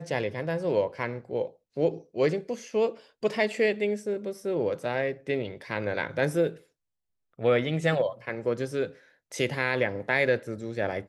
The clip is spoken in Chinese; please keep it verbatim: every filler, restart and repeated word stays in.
家里看，但是我看过，我我已经不说不太确定是不是我在电影看的啦，但是我有印象我看过，就是其他两代的蜘蛛侠来